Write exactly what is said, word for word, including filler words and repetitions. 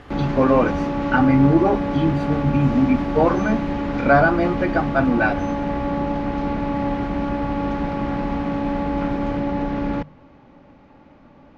y colores, a menudo infundibuliforme, raramente campanulada.